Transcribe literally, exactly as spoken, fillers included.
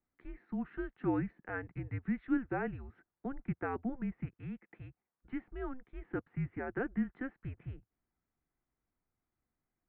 कि social choice and individual values उन किताबों में से एक थी जिसमें उनकी सबसे ज्यादा दिलचस्पी थी।